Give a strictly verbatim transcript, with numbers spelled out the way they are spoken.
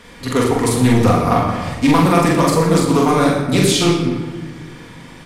tylko jest po prostu nieudana. I mamy na tej platformie zbudowane nie trzy